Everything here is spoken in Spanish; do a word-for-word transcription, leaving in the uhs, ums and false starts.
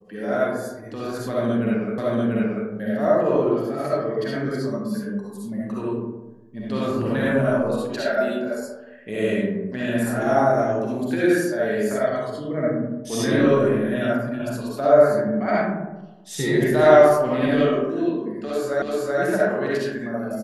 propiedades. Entonces, cuando me, cuando me, me rato, lo estás aprovechando es cuando se consume crudo. Entonces, poner una o dos cucharaditas eh, en la ensalada, o como ustedes eh, acostumbran ponerlo en, en, las, en las tostadas, en el pan. Sí. Estás poniéndolo crudo. Entonces, entonces ahí se aprovecha el tema de las